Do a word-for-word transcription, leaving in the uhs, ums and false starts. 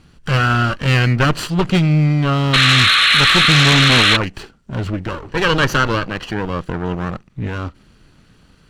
uh, and that's looking um, that's looking more and more right as we go. They got a nice Cadillac next year, though, if they really want it. Yeah.